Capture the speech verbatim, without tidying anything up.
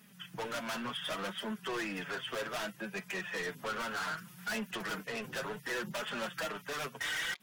ponga manos al asunto y resuelva antes de que se vuelvan a, a interrumpir el paso en las carreteras.